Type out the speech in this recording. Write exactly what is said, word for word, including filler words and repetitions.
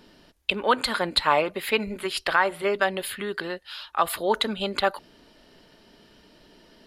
Im unteren Teil befinden sich drei silberne Flügel auf rotem Hintergrund.